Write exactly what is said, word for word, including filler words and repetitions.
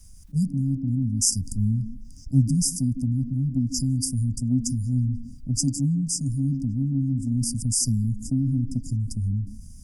That made none of us to play. I guessed that there might now be a chance for her to reach her home, and she dreamed she heard the whirring voice of her son call her to come to him.